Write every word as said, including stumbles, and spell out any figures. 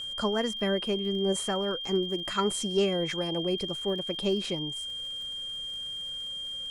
Colette is barricaded in the cellar, and the concierge ran away to the fortifications.